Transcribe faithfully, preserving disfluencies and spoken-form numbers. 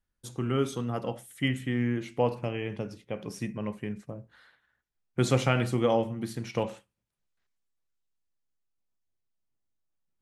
muskulös und hat auch viel, viel Sportkarriere hinter sich gehabt. Das sieht man auf jeden Fall. Höchstwahrscheinlich sogar auf ein bisschen Stoff.